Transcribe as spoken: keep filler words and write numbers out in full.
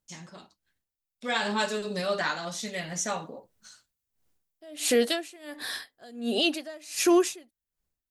前课，不然的话就没有达到训练的效果。确实，就是呃，你一直在舒适